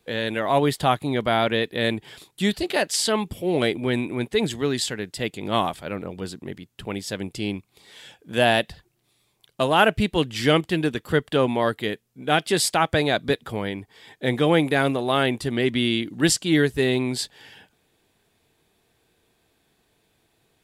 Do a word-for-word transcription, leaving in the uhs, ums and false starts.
and are always talking about it. And do you think at some point when, when things really started taking off, I don't know, was it maybe twenty seventeen, that a lot of people jumped into the crypto market, not just stopping at Bitcoin and going down the line to maybe riskier things?